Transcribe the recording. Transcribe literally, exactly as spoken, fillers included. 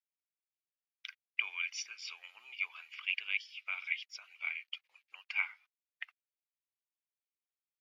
Dohls Sohn Johann Friedrich war Rechtsanwalt und Notar.